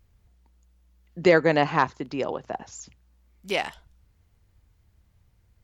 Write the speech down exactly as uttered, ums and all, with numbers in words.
they're going to have to deal with this. Yeah.